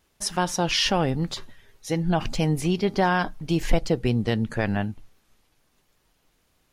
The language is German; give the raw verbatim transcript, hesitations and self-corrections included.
Das Wasser schäumt, sind noch Tenside da, die Fette binden können.